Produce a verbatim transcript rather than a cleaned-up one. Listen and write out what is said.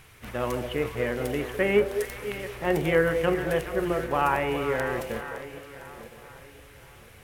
Don't you hear me speak? And here comes Mister McGuire.